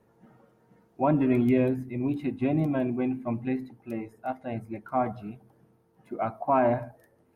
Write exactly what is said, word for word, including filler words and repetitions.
Wandering years in which a journeyman went from place to place after his lethargy to acquire